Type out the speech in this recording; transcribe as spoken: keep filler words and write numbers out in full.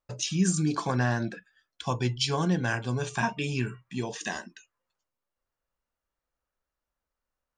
تیز می‌کنند تا به جان مردم فقیر بیفتند.